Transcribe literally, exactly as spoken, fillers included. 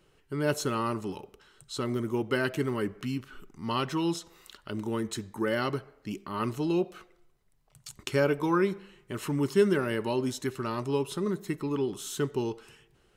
and that's an envelope. So I'm going to go back into my Beep modules. I'm going to grab the envelope category, and from within there I have all these different envelopes. I'm going to take a little simple